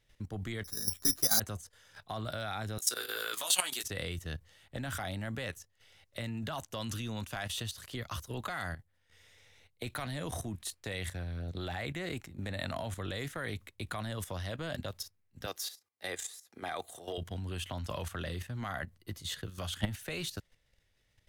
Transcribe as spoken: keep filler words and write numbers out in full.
En probeert een stukje uit dat, uh, uit dat uh, washandje te eten. En dan ga je naar bed. En dat dan driehonderdvijfenzestig keer achter elkaar. Ik kan heel goed tegen lijden. Ik ben een overlever. Ik, ik kan heel veel hebben. En dat, dat heeft mij ook geholpen om Rusland te overleven. Maar het is, was geen feest.